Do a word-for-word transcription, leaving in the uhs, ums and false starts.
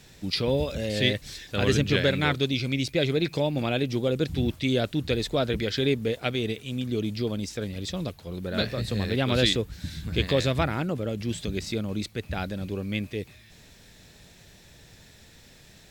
Eh, sì, ad esempio leggendo. Bernardo dice: mi dispiace per il Como, ma la legge è uguale per tutti, a tutte le squadre piacerebbe avere i migliori giovani stranieri. Sono d'accordo, Bernardo. Beh, insomma, eh, vediamo così. adesso che eh. cosa faranno, però è giusto che siano rispettate naturalmente